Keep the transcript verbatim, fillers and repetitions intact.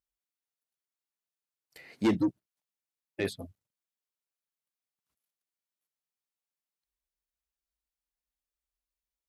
Y en tu, eso.